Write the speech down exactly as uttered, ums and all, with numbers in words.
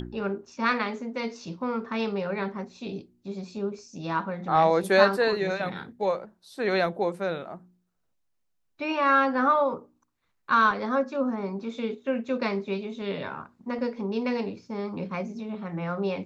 有其他男生在起哄，他也没有让他去就是休息啊，或者怎么啊，我觉得这有点过，是有点过分了。对呀、啊，然后啊，然后就很就是就就感觉就是啊，那个肯定那个女生女孩子就是很没有面子。